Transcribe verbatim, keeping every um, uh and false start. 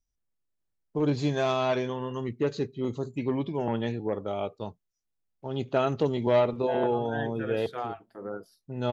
originali, non, non mi piace più, infatti dico l'ultimo non ho neanche guardato. Ogni tanto mi Eh, non è guardo i vecchi. interessante adesso. No,